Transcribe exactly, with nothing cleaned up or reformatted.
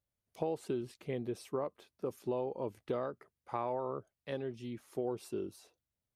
Pulses can disrupt the flow of dark power energy forces.